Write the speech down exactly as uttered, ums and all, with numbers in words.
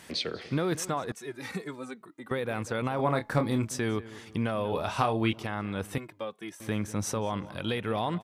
answer. No, it's not. It's it, it was a great answer, and I want to come into, you know, how we can think about these things and so on later on.